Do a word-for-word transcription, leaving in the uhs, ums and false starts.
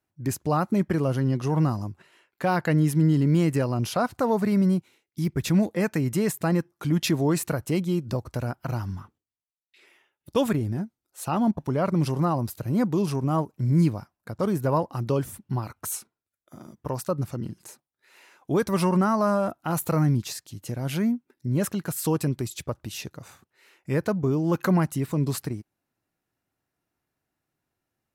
Бесплатные приложения к журналам. Как они изменили медиа-ландшафт того времени и почему эта идея станет ключевой стратегией доктора Рамма. В то время самым популярным журналом в стране был журнал «Нива», который издавал Адольф Маркс. Просто однофамилец. У этого журнала астрономические тиражи, несколько сотен тысяч подписчиков. Это был локомотив индустрии.